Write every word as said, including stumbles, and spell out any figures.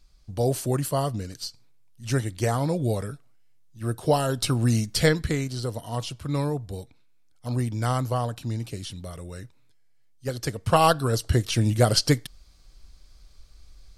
both forty-five minutes. You drink a gallon of water. You're required to read ten pages of an entrepreneurial book. I'm reading Nonviolent Communication, by the way. You have to take a progress picture, and you got to stick to